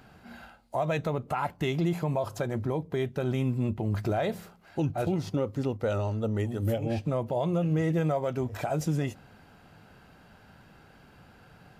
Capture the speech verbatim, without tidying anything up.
arbeitet aber tagtäglich und macht seinen Blog peter linden punkt live. Und pusht also, noch ein bisschen bei anderen Medien. Pusht noch bei anderen Medien, aber du kannst es nicht